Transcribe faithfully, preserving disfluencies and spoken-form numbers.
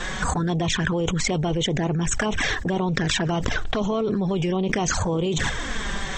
خانه در شهرهای روسیه به ویژه در مسکو گرانتر شود. تا حال مهاجرانی که از خارج